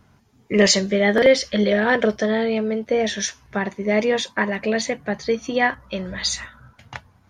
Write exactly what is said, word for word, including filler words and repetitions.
Los emperadores elevaban rutinariamente a sus partidarios a la clase patricia en masa.